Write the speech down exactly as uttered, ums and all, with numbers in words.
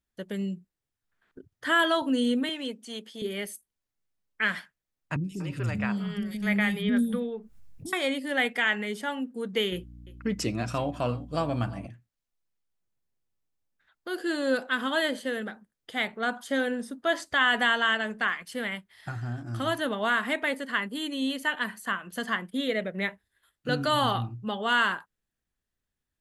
จะเป็นถ้าโลกนี้ไม่มี จี พี เอส อ่ะอันนี้อันนี้คือรายการอืมรายการนี้แบบดูใช่อันนี้คือรายการในช่อง Good Day คือเจ๋งอะเขาเขาเล่าประมาณไหนอะก็คืออ่ะเขาก็จะเชิญแบบแขกรับเชิญซูเปอร์สตาร์ดาราต่างๆใช่ไหมอ่าฮะอ่าเขาก็จะบอกว่าให้ไปสถานที่นี้สักอ่ะสามสถานที่อะไรแบบเนี้ยอืมแล้วก็อืมอืมบอกว่า